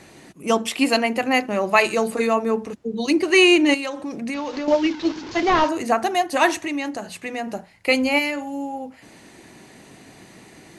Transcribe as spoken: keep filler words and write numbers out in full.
Ele pesquisa na internet, não é? Ele vai, ele foi ao meu perfil do LinkedIn, ele com- deu, deu ali tudo detalhado. Exatamente. Olha, experimenta, experimenta. Quem é o